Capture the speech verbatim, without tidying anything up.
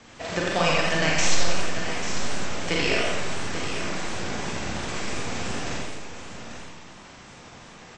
the point of the next video.